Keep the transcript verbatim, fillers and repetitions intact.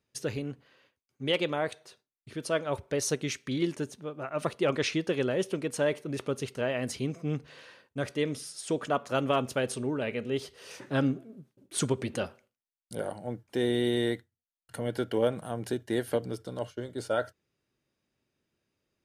bis dahin mehr gemacht. Ich würde sagen, auch besser gespielt. Einfach die engagiertere Leistung gezeigt und ist plötzlich drei eins hinten, nachdem es so knapp dran war, am zwei zu null eigentlich. Ähm, super bitter. Ja, und die Kommentatoren am Z D F haben das dann auch schön gesagt.